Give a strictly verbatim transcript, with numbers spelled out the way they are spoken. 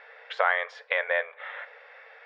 science, and then